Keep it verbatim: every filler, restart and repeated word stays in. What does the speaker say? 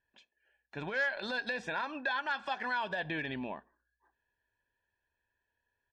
Because we're, listen, I'm, I'm not fucking around with that dude anymore.